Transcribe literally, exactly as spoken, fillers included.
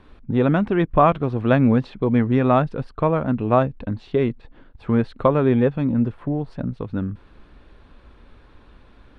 The elementary particles of language will be realized as color and light and shade through his scholarly living in the full sense of them.